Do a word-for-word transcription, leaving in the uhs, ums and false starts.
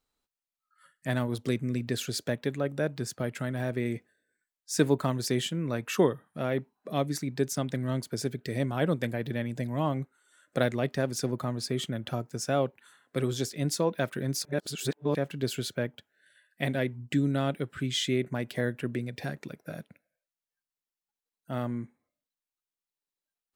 and I was blatantly disrespected like that despite trying to have a civil conversation. Like, sure, I obviously did something wrong specific to him. I don't think I did anything wrong, but I'd like to have a civil conversation and talk this out. But it was just insult after insult after disrespect, and I do not appreciate my character being attacked like that. Um,